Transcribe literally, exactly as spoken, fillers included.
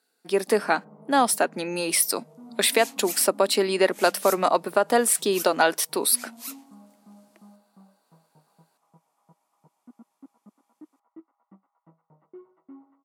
Giertycha na ostatnim miejscu, oświadczył w Sopocie lider Platformy Obywatelskiej Donald Tusk.